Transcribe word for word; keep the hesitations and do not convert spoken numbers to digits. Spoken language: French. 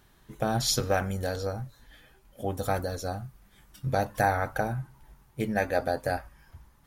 par Swamidasa, Rudradasa, Bhattaraka et Nagabhata.